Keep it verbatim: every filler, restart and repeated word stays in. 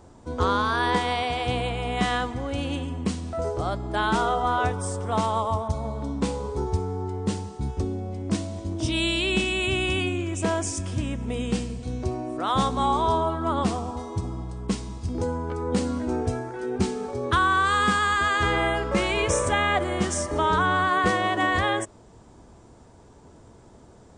I am weak, but thou art strong. Jesus, keep me from all wrong. I'll be satisfied.